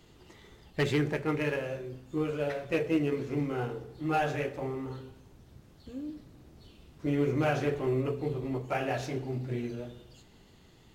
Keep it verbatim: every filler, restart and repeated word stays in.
A gente, quando era, hoje até tínhamos uma, uma azeitona, hum. Tínhamos uma azeitona na ponta de uma palha assim comprida,